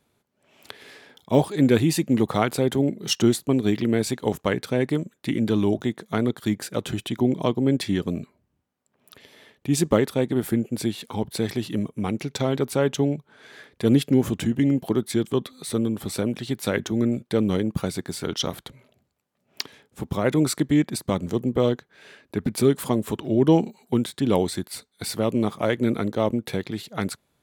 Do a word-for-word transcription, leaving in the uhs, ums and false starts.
Auch in der hiesigen Lokalzeitung stößt man regelmäßig auf Beiträge, die in der Logik einer Kriegsertüchtigung argumentieren. Diese Beiträge befinden sich hauptsächlich im Mantelteil der Zeitung, der nicht nur für Tübingen produziert wird, sondern für sämtliche Zeitungen der Neuen Pressegesellschaft. Verbreitungsgebiet ist Baden-Württemberg, der Bezirk Frankfurt-Oder und die Lausitz. Es werden nach eigenen Angaben täglich eins